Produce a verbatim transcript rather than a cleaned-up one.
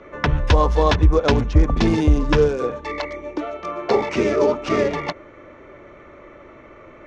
For for people L J P, yeah. Okay, okay.